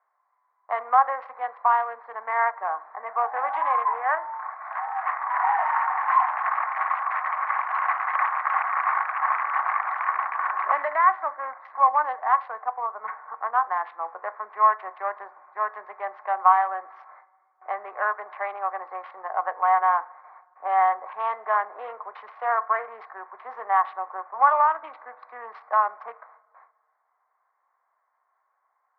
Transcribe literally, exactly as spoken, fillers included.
and Mothers Against Violence in America, and they both originated here. And the national groups, well, one is actually a couple of them are not national, but they're from Georgia. Georgia's Georgians Against Gun Violence, and the Urban Training Organization of Atlanta, and Handgun Incorporated, which is Sarah Brady's group, which is a national group. And what a lot of these groups do is um, take